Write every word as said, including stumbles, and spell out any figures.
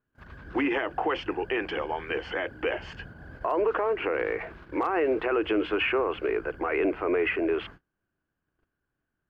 We have questionable intel on this at best. On the contrary, my intelligence assures me that my information is